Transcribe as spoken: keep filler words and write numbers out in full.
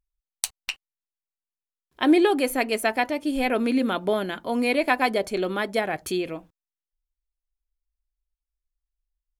Amilo Gesagesa kata kihero Milly Mabona ong'ere kaka jatelo ma jaratiro.